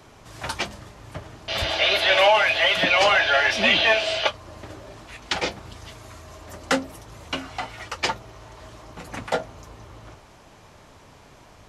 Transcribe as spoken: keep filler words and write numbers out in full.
Agent Orange, Agent Orange, are you stationed?